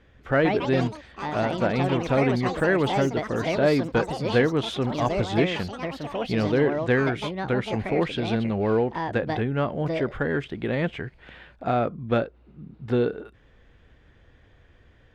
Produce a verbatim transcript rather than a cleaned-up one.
Pray, but then uh, the angel told him, your prayer was heard the first day, but there was some opposition. You know, there there's there's some forces in the world that do not want your prayers to get answered. Uh, but the